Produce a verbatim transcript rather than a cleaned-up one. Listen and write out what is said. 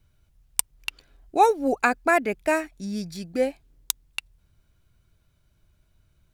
Wowu akpa ɖeka yi dzigbɛ.